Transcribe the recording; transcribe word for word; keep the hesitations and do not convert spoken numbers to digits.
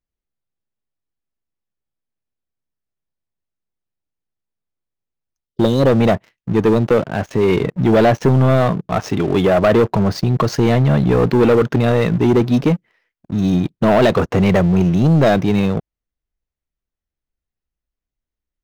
Claro, mira, yo te cuento, hace, igual hace uno, hace uy, ya varios, como cinco o seis años, yo tuve la oportunidad de, de ir a Iquique y no, la costanera es muy linda, tiene